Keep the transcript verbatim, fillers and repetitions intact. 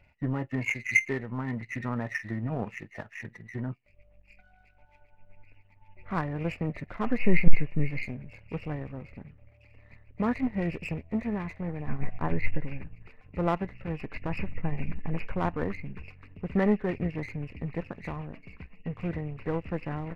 you might be in such a state of mind that you don't actually know if it's accident, you know? Hi, you're listening to Conversations with Musicians with Leah Roseman. Martin Hayes is an internationally renowned Irish fiddler, beloved for his expressive playing and his collaborations with many great musicians in different genres, including Bill Frisell,